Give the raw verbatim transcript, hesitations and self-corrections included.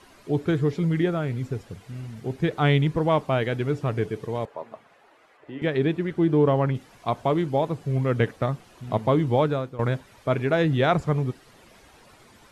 ਉੱਥੇ social media ਦਾ ਆਏ ਨਹੀਂ ਸਿਸਟਮ, ਉੱਥੇ ਆਏ ਨਹੀਂ ਪ੍ਰਭਾਵ ਪਾਏਗਾ ਜਿਵੇਂ ਸਾਡੇ 'ਤੇ ਪ੍ਰਭਾਵ ਪਾਤਾ। ਠੀਕ ਹੈ, ਇਹਦੇ 'ਚ ਵੀ ਕੋਈ ਦੋ ਰਾਵਾਂ ਨਹੀਂ, ਆਪਾਂ ਵੀ ਬਹੁਤ ਫੋਨ ਅਡਿਕਟ ਆ, ਆਪਾਂ ਵੀ ਬਹੁਤ ਜ਼ਿਆਦਾ ਚਲਾਉਣੇ ਆ, ਪਰ ਜਿਹੜਾ ਇਹ ਯਾਰ ਸਾਨੂੰ